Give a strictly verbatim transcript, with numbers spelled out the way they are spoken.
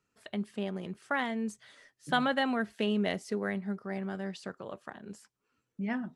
and family and friends. Some of them were famous who were in her grandmother's circle of friends. Yeah.